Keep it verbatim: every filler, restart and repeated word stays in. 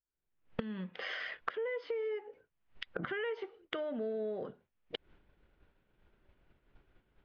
음, 클래식, 클래식도 뭐,